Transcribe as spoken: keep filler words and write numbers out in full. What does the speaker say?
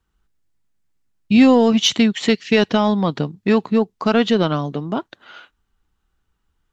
Yo, hiç de yüksek fiyata almadım. Yok yok, Karaca'dan aldım ben.